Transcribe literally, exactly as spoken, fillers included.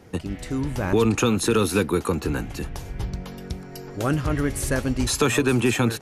łączący rozległe kontynenty. sto siedemdziesiąt